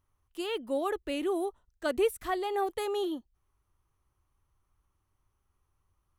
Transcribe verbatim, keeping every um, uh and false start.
इतके गोड पेरू कधीच खाल्ले नव्हते मी!